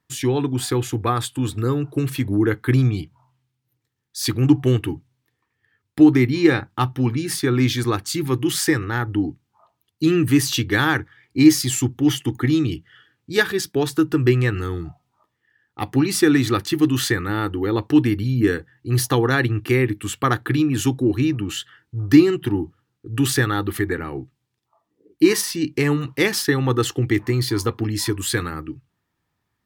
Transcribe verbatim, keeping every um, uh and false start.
sociólogo Celso Bastos não configura crime. Segundo ponto. Poderia a Polícia Legislativa do Senado investigar esse suposto crime? E a resposta também é não. A Polícia Legislativa do Senado, ela poderia instaurar inquéritos para crimes ocorridos dentro do Senado Federal. Esse é um, essa é uma das competências da Polícia do Senado.